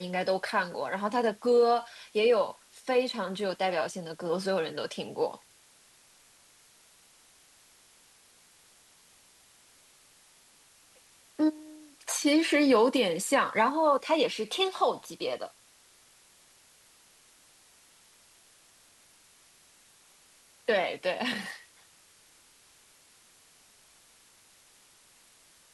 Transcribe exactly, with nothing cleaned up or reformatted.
应该都看过，然后他的歌也有非常具有代表性的歌，所有人都听过。嗯，其实有点像，然后他也是天后级别的。对对。